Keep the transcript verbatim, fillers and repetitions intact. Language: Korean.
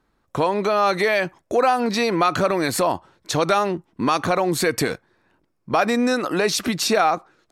건강하게 꼬랑지 마카롱에서 저당 마카롱 세트, 맛있는 레시피 치약